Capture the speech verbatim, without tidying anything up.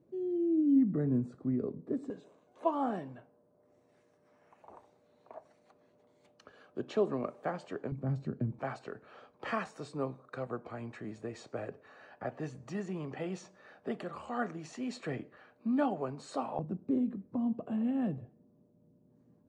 Eee, Brennan squealed. This is fun. The children went faster and faster and faster. Past the snow-covered pine trees they sped. At this dizzying pace, they could hardly see straight. No one saw the big bump ahead.